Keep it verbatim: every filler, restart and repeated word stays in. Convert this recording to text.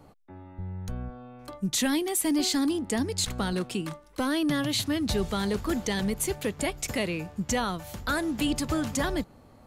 Dryness है निशानी damaged बालों की। पाए नरिशमेंट जो बालों को डैमेज से प्रोटेक्ट करे। Dove unbeatable damage.